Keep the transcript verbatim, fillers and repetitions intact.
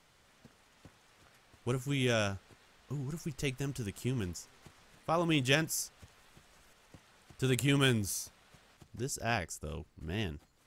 What if we, uh... Ooh, what if we take them to the Cumans? Follow me, gents. To the Cumans. This axe, though, man.